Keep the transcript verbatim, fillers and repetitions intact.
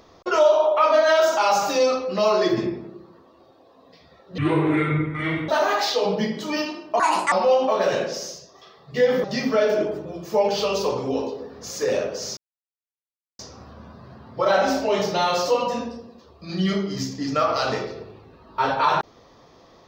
Though others are still non-living, the interaction between among organisms gave give rise to functions of the what? Cells. But at this point now, something new is, is now added. And added.